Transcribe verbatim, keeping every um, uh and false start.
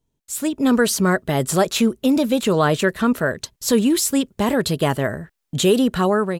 Sleep Number Smart Beds let you individualize your comfort so you sleep better together. J D Power